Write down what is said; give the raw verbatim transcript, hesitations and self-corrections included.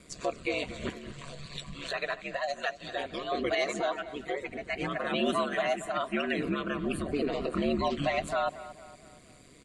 Porque la gratuidad es gratuidad. Ni un peso. Ningún peso. Ningún peso.